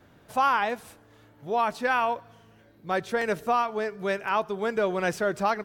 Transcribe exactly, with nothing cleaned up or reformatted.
Five, watch out. My train of thought went, went out the window when I started talking